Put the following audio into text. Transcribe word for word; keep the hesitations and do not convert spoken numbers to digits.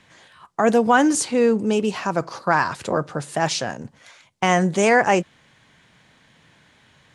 are the ones who maybe have a craft or a profession, and their idea